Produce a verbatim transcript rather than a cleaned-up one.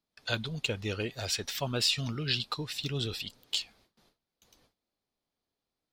A donc adhéré à cette formation logico-philosophique.